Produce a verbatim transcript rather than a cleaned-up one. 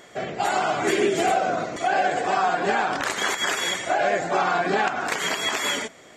España, España.